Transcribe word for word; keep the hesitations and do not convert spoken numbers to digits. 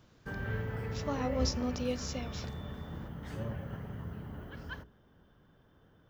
For I was not yet self.